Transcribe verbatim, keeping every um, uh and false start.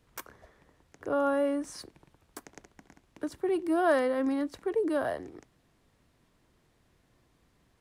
Guys, it's pretty good. I mean, it's pretty good.